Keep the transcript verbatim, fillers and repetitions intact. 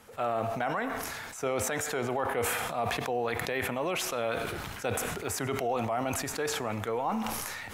uh, memory. So thanks to the work of uh, people like Dave and others, uh, that's a suitable environment these days to run Go on.